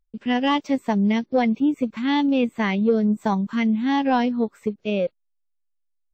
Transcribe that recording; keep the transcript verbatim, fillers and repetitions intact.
พระราชสำนักวันที่สิบห้าเมษายนสองพันห้าร้อยหกสิบเอ็ด